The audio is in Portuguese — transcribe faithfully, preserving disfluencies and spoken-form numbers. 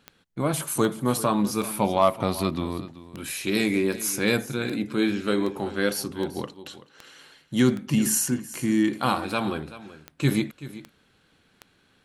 Eu acho que foi porque nós estávamos a falar por causa do, do Chega e etcétera. E depois veio a conversa do aborto. E eu disse que. Ah, já me lembro. Que havia,